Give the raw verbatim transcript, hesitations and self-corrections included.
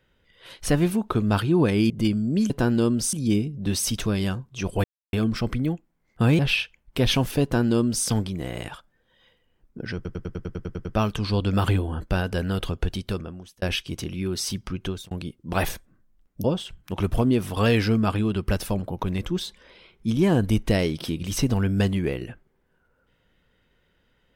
Savez-vous que Mario a aidé mille un homme lié de citoyens du royaume champignon? Oui, cache en fait un homme sanguinaire. Je parle toujours de Mario, hein, pas d'un autre petit homme à moustache qui était lui aussi plutôt sanguin. Bref. Bros, donc le premier vrai jeu Mario de plateforme qu'on connaît tous, il y a un détail qui est glissé dans le manuel.